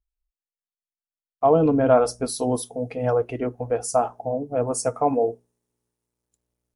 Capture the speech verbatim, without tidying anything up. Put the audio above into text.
Ao enumerar as pessoas com quem ela queria conversar com, ela se acalmou.